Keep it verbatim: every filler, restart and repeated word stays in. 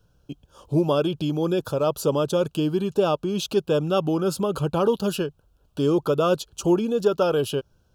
હું મારી ટીમોને ખરાબ સમાચાર કેવી રીતે આપીશ કે તેમના બોનસમાં ઘટાડો થશે? તેઓ કદાચ છોડીને જતા રહેશે.